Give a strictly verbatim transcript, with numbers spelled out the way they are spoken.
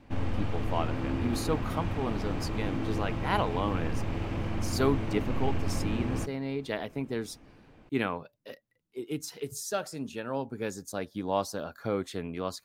people thought of him. He was so comfortable in his own skin, which is like, that alone is so difficult to see in this day and age. I, I think there's, you know, it, it's it sucks in general because it's like you lost a, a coach and you lost